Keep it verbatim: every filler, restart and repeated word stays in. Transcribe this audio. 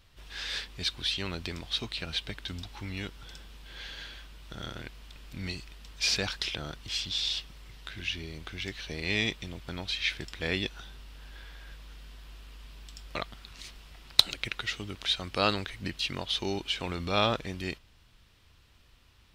Et ce coup-ci, on a des morceaux qui respectent beaucoup mieux euh, mes cercles ici que j'ai que j'ai créé. Et donc maintenant, si je fais play, voilà, on a quelque chose de plus sympa, donc avec des petits morceaux sur le bas et des